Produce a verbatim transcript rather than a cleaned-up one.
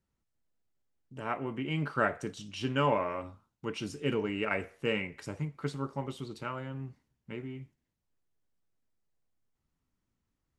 That would be incorrect. It's Genoa, which is Italy, I think. Because I think Christopher Columbus was Italian, maybe.